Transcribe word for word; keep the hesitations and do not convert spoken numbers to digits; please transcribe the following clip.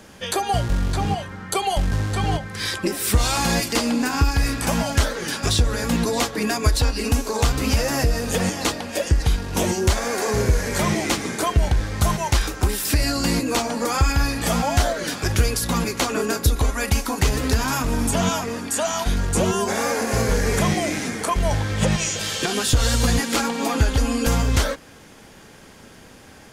Come on, come on, come on, come on. Ni Friday night. Come on. Mashere mko wapi na machali mko wapi yeah. Oh, oh, oh. Come on, come on, come on. We feeling alright. Come on. The drinks kwa mikono na tuko ready to get down. Down, down, down. Oh, oh. Come on, come on. Hey. Na mashere kwenye club wanna dunda.